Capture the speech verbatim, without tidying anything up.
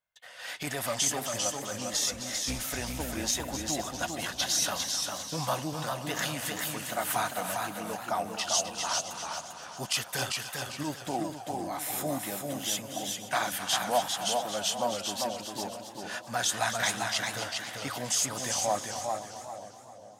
Ele avançou pela planície e enfrentou o executor da perdição. Uma luta terrível foi travada naquele local desolado. O Titã lutou com a fúria dos incontáveis mortos pelas mãos do executor. Mas lá caiu o Titã e com sua derrota